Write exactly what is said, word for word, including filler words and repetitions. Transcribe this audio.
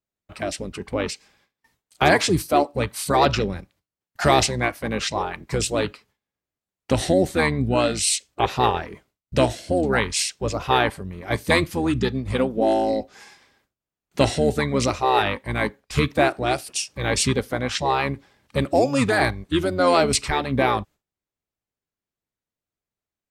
podcast once or twice. I actually felt like fraudulent crossing that finish line because like the whole thing was a high. The whole race was a high for me. I thankfully didn't hit a wall. The whole thing was a high, and I take that left and I see the finish line, and only then, even though I was counting down,